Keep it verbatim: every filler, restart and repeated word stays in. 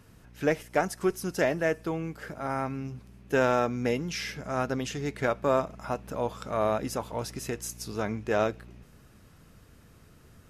Vielleicht ganz kurz nur zur Einleitung. Ähm, der Mensch, äh, der menschliche Körper hat auch, äh, ist auch ausgesetzt sozusagen der